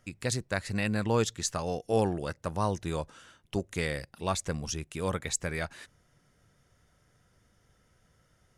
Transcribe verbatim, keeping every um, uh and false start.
käsittääkseni ennen Loiskista ole ollut, että valtio tukee lastenmusiikkiorkesteria.